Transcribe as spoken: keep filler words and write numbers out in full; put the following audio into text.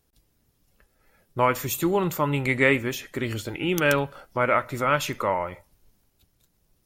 Nei it ferstjoeren fan dyn gegevens krigest in e-mail mei de aktivaasjekei.